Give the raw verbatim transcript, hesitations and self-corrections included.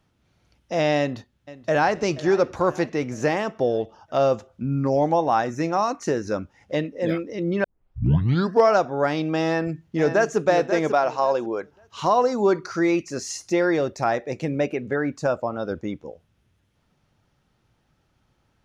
And, and I think you're the perfect example of normalizing autism. And, and, yeah. and you know, you brought up Rain Man. You know, that's the bad yeah, thing about Hollywood. Hollywood creates a stereotype and can make it very tough on other people.